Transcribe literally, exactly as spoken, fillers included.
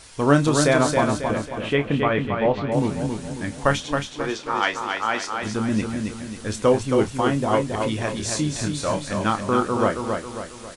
Lorenzo, Lorenzo sat up on his bed, shaken by a convulsive movement, and questioned with his eyes the eyes of the Dominican, as though he would find out if he had deceived himself and not heard aright.